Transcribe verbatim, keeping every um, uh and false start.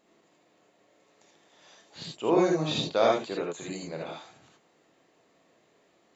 стоимость стартера триммера